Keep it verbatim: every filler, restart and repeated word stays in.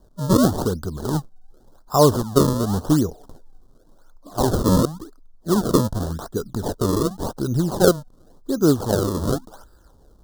Billy said to me, "How's it been in the field?" I said, "You sometimes get discouraged," and he said, "It is all right.